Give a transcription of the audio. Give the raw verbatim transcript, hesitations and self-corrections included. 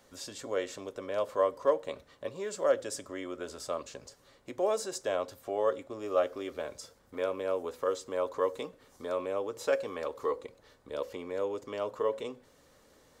the situation with the male frog croaking, and here's where I disagree with his assumptions. He boils this down to four equally likely events. Male-male with first male croaking, male-male with second male croaking, male-female with male croaking,